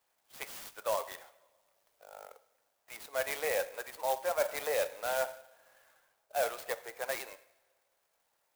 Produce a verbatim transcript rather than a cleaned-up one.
siste dager. De som er de ledende, de som alltid har vært de ledende euroskeptikerne